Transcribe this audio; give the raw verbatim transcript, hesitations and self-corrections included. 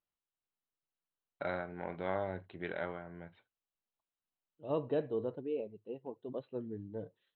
آه، الموضوع كبير قوي عامة. اه بجد، وده طبيعي يعني. التاريخ مكتوب اصلا من